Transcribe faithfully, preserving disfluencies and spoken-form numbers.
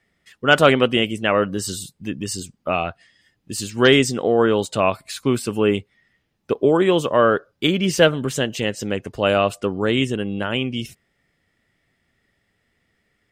We're not talking about the Yankees now. This is this is uh, this is Rays and Orioles talk exclusively. The Orioles are eighty-seven percent chance to make the playoffs. The Rays at a ninety.